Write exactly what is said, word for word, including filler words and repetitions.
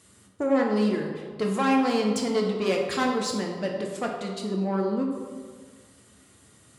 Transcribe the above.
Foreign leader, divinely intended to be a congressman, but deflected to the more lucrative